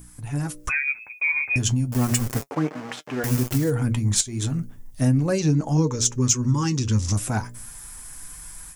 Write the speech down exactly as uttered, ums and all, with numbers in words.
half his New Brunswick acquaintance during the deer hunting season, and late in August was reminded of the fact.